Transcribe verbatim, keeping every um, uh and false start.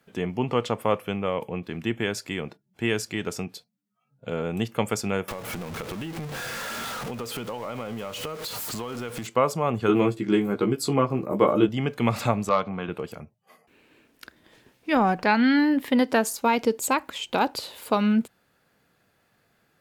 dem Bund Deutscher Pfadfinder und dem D P S G und P S G. Das sind äh, nicht konfessionelle Pfadfinder und Katholiken. Und das findet auch einmal im Jahr statt. Soll sehr viel Spaß machen. Ich hatte noch nicht die Gelegenheit, da mitzumachen, aber alle, die mitgemacht haben, sagen, meldet euch an. Ja, dann findet das zweite Zack statt vom